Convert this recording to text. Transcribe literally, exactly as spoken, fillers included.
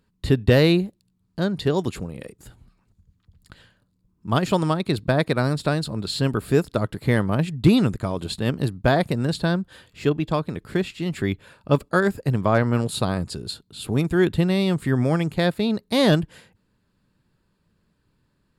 today until the twenty-eighth. Maish on the Mic is back at Einstein's on December fifth. Doctor Karen Maish, Dean of the College of STEM, is back, and this time she'll be talking to Chris Gentry of Earth and Environmental Sciences. Swing through at ten a.m. for your morning caffeine, and